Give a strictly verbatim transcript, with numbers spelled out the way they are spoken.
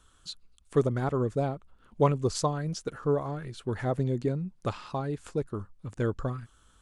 For the matter of that, one of the signs that her eyes were having again the high flicker of their pride.